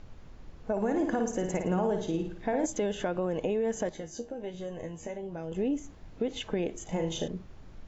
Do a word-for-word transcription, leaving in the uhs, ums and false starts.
But when it comes to technology, parents still struggle in areas such as supervision and setting boundaries, which creates tension.